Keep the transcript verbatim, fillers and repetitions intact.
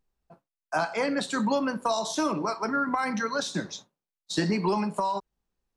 uh, and Mister Blumenthal soon. Let, let me remind your listeners, Sidney Blumenthal